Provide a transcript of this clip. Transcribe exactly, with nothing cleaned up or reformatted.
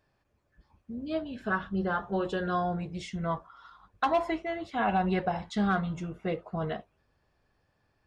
نمیفهمیدم اوج ناامیدیشونو، اما فکر نمیکردم یه بچه همینجور فکر کنه.